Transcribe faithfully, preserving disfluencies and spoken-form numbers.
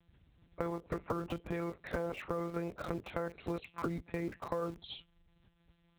I would prefer to pay with cash rather than contactless prepaid cards.